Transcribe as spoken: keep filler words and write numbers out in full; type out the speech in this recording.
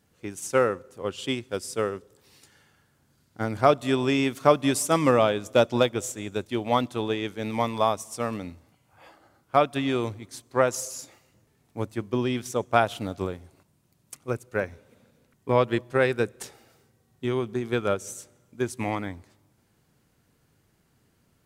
he served or she has served. And how do you leave, how do you summarize that legacy that you want to leave in one last sermon? How do you express what you believe so passionately? Let's pray. Lord, we pray that you will be with us this morning.